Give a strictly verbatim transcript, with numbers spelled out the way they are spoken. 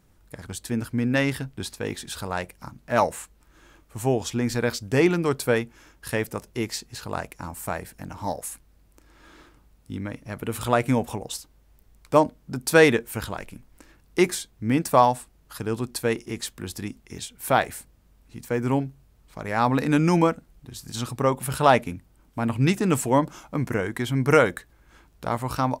krijg ik dus twintig min negen, dus twee x is gelijk aan elf. Vervolgens links en rechts delen door twee geeft dat x is gelijk aan vijf komma vijf. Hiermee hebben we de vergelijking opgelost. Dan de tweede vergelijking. X min twaalf gedeeld door twee x plus drie is vijf. Je ziet wederom variabelen in een noemer, dus dit is een gebroken vergelijking. Maar nog niet in de vorm een breuk is een breuk. Daarvoor gaan we